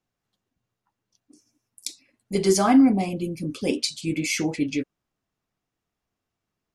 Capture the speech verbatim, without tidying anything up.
The design remained incomplete due to shortage of